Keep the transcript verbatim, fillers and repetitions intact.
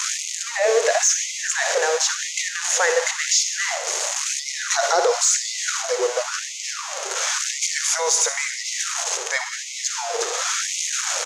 You know, that's like when I was trying to find the connection there. I don't see how they were not. It feels to me that they were